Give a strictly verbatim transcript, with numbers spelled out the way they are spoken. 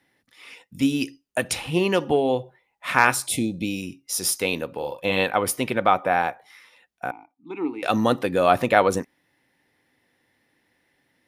The attainable has to be sustainable. And I was thinking about that uh, literally a month ago. I think I was in